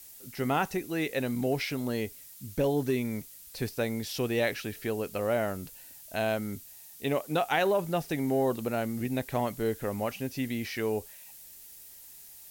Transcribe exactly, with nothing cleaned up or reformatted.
dramatically and emotionally building to things so they actually feel that they're earned. Um, you know, no, I love nothing more than when I'm reading a comic book or I'm watching a T V show